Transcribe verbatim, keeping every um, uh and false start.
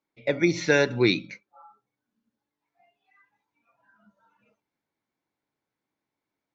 every third week.